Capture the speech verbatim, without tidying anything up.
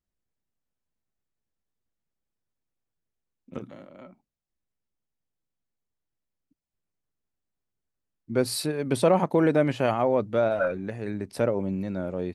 بس بصراحة كل ده مش هيعوض بقى اللي, اللي اتسرقوا مننا يا ريس.